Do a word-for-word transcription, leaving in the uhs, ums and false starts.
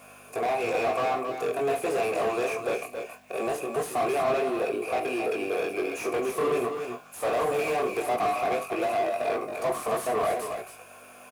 تمام. هي طبعا كان نافذه يعني او زي شباك، الناس بتبص عليها على الحاجه اللي الشباك بيدخل منه، فلو هي بتطلع الحاجات كلها طبخ مثلا وقت